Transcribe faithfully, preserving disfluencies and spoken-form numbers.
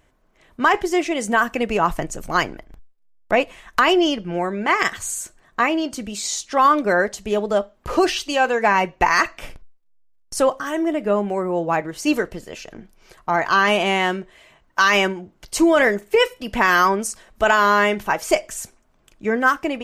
My position is not going to be offensive lineman, right? I need more mass. I need to be stronger to be able to push the other guy back. So I'm going to go more to a wide receiver position. All right, I am I am two hundred fifty pounds, but I'm five foot six. You're not going to